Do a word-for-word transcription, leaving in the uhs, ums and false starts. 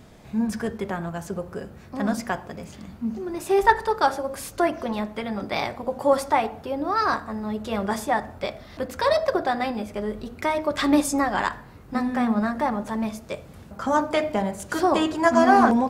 作ってたのがすごく楽しかったですね、うん、でもね制作とかはすごくストイックにやってるので、こここうしたいっていうのはあの意見を出し合ってぶつかるってことはないんですけど、一回こう試しながら何回も何回も試して変わってってね作っていきながら思